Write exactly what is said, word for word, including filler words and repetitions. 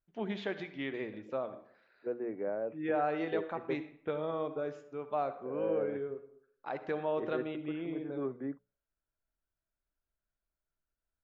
Tipo o Richard Gere, ele, sabe? Tá ligado? E aí ele é É o tipo, capitão da, do é, bagulho. Aí tem uma outra ele é tipo o filme de menina. dormir